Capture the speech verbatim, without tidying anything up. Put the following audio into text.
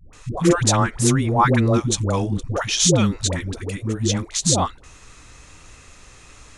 After a time, three wagon loads of gold and precious stones came to the king for his youngest son.